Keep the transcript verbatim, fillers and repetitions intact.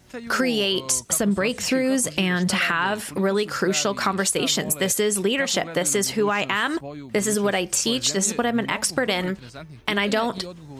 create some breakthroughs and to have really crucial conversations. This is leadership. This is who I am. This is what I teach. This is what I'm an expert in. And I don't